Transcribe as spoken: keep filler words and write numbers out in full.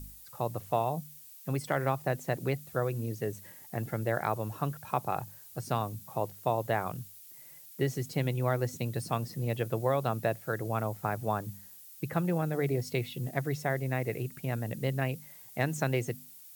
It's called The Fall. And we started off that set with Throwing Muses, and from their album Hunk Papa, a song called Fall Down. This is Tim, and you are listening to Songs from the Edge of the World on Bedford one oh five point one. We come to you on the radio station every Saturday night at eight p.m. and at midnight, and Sundays at